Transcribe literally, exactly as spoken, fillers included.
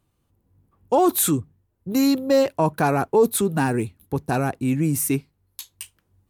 Otu n'ime ọkara otu narị pụtara iri ise.